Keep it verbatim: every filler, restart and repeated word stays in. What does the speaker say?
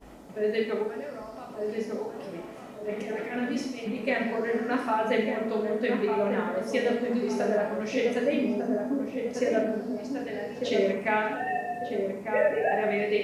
Per esempio come l'Europa, per esempio la cannabis medica è ancora in una fase molto molto embrionale, sia dal punto di vista della conoscenza dei numeri, sia dal punto di vista della ricerca, cerca di avere dei